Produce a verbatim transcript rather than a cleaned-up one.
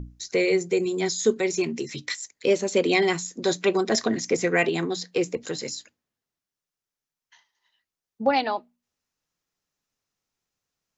ustedes de niñas súper científicas. Esas serían las dos preguntas con las que cerraríamos este proceso. Bueno,